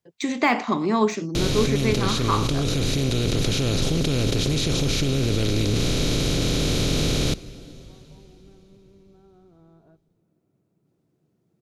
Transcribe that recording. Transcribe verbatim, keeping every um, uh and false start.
就是带朋友什么的都是非 常 Interessante, 好的。interessante. Sì, dovrebbe facere ascolto e technische Hochschule de Berlin.